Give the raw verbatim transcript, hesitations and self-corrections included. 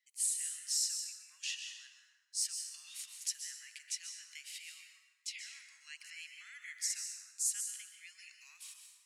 It sounds so emotional and so awful to them. I can tell that they feel terrible, like they murdered someone, something really awful.